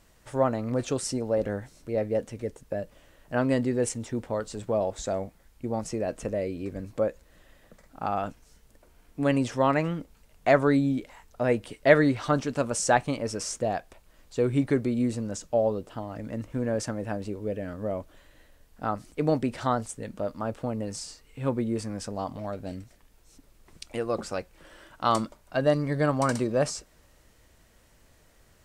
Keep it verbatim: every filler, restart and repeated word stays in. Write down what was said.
running, which you'll see later. We have yet to get to that. And I'm going to do this in two parts as well, so you won't see that today even. But uh, when he's running, every like every hundredth of a second is a step. So he could be using this all the time, and who knows how many times he will get in a row. Um, it won't be constant, but my point is he'll be using this a lot more than it looks like. Um, and then you're going to want to do this.